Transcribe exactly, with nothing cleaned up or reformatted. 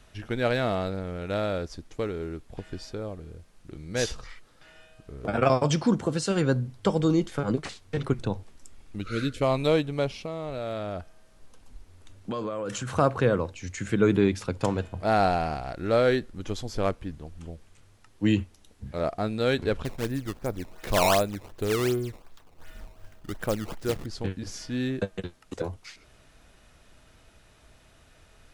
J'y connais rien, hein. Là c'est toi le, le professeur, le, le maître. Euh... Alors du coup le professeur il va t'ordonner de faire un oxygène collector. Mais tu m'as dit de faire un œil de machin là. Bon bah ouais, tu le feras après alors, tu, tu fais l'œil de l'extracteur maintenant. Ah, l'œil, de toute façon c'est rapide donc bon. Oui. Voilà, un œil, et après tu m'as dit de faire des canuteurs. Les canuteurs qui sont ici.